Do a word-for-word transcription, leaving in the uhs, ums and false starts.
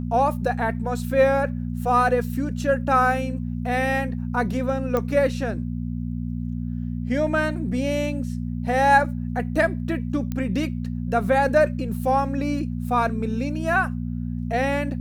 of the atmosphere for a future time and a given location. Human beings have attempted to predict the weather informally for millennia, and